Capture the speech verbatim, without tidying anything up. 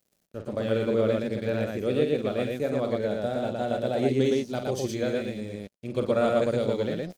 Los compañeros de Valencia que empiezan a decir, oye, que el Valencia no va a quedar tal, tal, tal, tal. Ahí veis la posibilidad de incorporar a Paco Gelé.